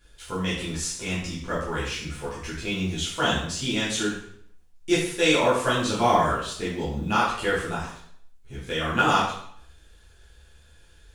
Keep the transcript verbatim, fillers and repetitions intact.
For making scanty preparation for entertaining his friends, he answered, "If they are friends of ours, they will not care for that. If they are not,